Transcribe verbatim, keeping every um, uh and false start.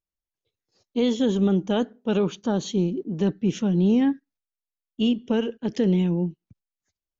És esmentat per Eustaci d'Epifania i per Ateneu.